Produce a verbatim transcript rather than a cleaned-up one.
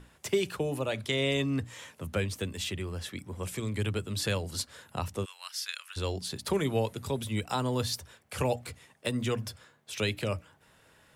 take over again. They've bounced into Sherrill this week. Well, they're feeling good about themselves after the last set of results. It's Tony Watt, the club's new analyst. Croc injured, striker